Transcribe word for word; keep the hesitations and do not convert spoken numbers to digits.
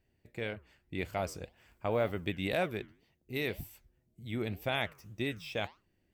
However, b'di'evid, if you in fact did shach